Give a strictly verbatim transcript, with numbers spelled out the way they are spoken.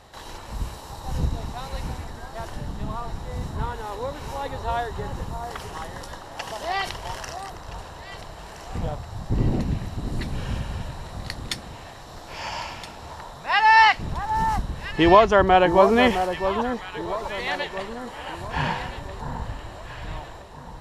No, no, whoever's flag is higher gets it. Yep. Medic! Medic! He was our medic, he wasn't was he? Our medic, wasn't he? He was our medic, wasn't he?